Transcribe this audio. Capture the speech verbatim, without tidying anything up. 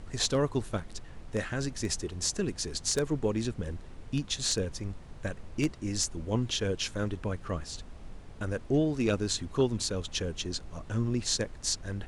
historical fact, there has existed and still exists several bodies of men, each asserting that it is the one church founded by Christ, and that all the others who call themselves churches are only sects and